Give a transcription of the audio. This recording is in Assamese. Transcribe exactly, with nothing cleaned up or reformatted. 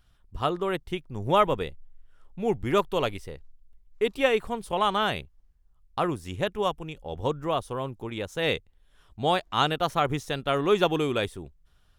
ভালদৰে ঠিক নোহোৱাৰ বাবে মোৰ বিৰক্ত লাগিছে। এতিয়া এইখন চলা নাই আৰু যিহেতু আপুনি অভদ্ৰ আচৰণ কৰি আছে, মই আন এটা ছাৰ্ভিচ চেণ্টাৰলৈ যাবলৈ ওলাইছোঁ।